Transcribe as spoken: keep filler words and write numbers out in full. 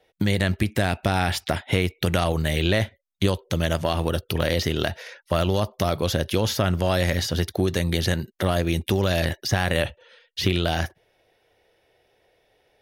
meidän pitää päästä heittodowneille, jotta meidän vahvuudet tulee esille, vai luottaako se, että jossain vaiheessa sitten kuitenkin sen driveen tulee särö sillä,